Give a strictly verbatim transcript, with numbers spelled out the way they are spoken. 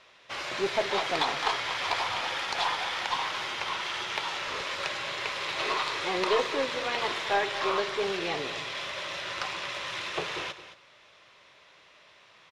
يحب السمك. And this is when it starts looking yummy.